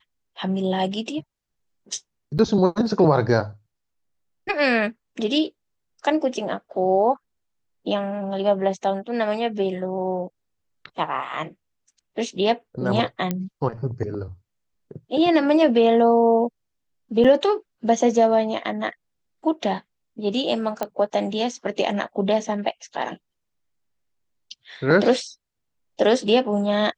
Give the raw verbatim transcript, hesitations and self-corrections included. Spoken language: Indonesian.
Hamil lagi dia. Itu semuanya sekeluarga. Mm-mm. Jadi kan kucing aku yang lima belas tahun tuh namanya Belo, ya kan? Terus dia punya Nama an. oh itu Belo. Iya namanya Belo. Belo tuh bahasa Jawanya anak kuda. Jadi emang kekuatan dia seperti anak kuda sampai sekarang. Terus Terus terus dia punya